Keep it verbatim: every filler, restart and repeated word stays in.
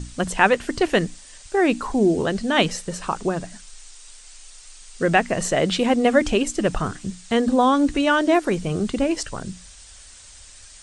Let's have it for tiffin. Very cool and nice this hot weather." Rebecca said she had never tasted a pine, and longed beyond everything to taste one.